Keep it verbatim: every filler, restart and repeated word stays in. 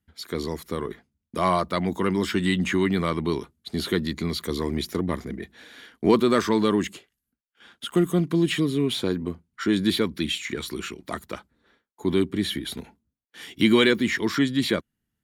— сказал второй. «Да, тому кроме лошадей ничего не надо было», — снисходительно сказал мистер Барнаби. «Вот и дошел до ручки». «Сколько он получил за усадьбу?» «Шестьдесят тысяч, я слышал, так-то». Худой присвистнул. «И говорят, еще шестьдесят».